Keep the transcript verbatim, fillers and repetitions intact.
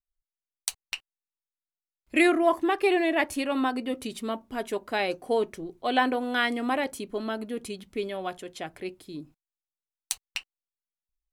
Riwruok makedo ne ratiro mag jotich ma pacho kae kotu olando ng'anyo mar atipo mag jotij piny owacho chakre kiny.